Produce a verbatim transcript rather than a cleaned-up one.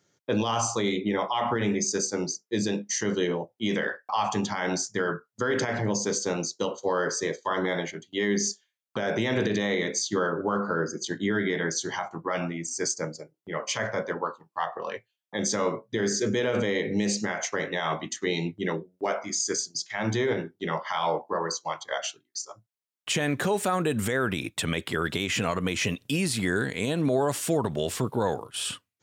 And lastly, you know, operating these systems isn't trivial either. Oftentimes, they're very technical systems built for, say, a farm manager to use. But at the end of the day, it's your workers, it's your irrigators who have to run these systems and, you know, check that they're working properly. And so there's a bit of a mismatch right now between, you know, what these systems can do and, you know, how growers want to actually use them. Chen co-founded Verity to make irrigation automation easier and more affordable for growers.